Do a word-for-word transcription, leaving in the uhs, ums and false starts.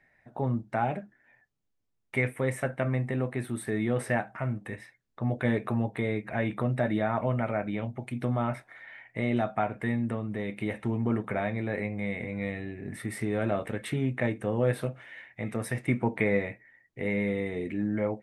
contar qué fue exactamente lo que sucedió, o sea, antes. Como que, como que ahí contaría o narraría un poquito más eh, la parte en donde que ella estuvo involucrada en el, en, e- en el suicidio de la otra chica y todo eso. Entonces, tipo que eh, luego